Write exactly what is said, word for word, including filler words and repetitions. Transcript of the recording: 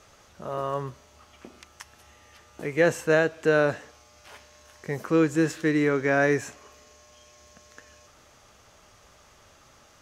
Um, I guess that uh, concludes this video, guys.